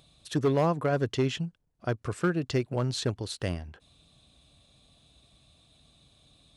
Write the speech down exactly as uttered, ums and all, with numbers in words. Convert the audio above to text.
To the law of gravitation, I prefer to take one simple stand.